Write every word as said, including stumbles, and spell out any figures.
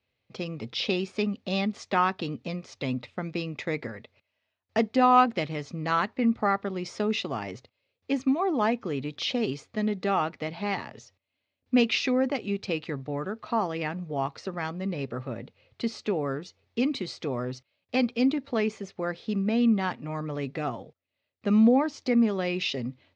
the chasing and stalking instinct from being triggered. A dog that has not been properly socialized is more likely to chase than a dog that has. Make sure that you take your Border Collie on walks around the neighborhood, to stores, into stores, and into places where he may not normally go. The more stimulation,